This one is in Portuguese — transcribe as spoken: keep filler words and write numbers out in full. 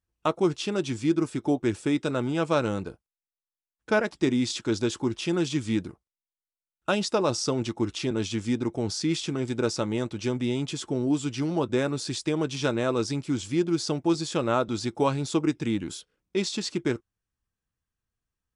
A cortina de vidro ficou perfeita na minha varanda. Características das cortinas de vidro. A instalação de cortinas de vidro consiste no envidraçamento de ambientes com o uso de um moderno sistema de janelas em que os vidros são posicionados e correm sobre trilhos, estes que percorrem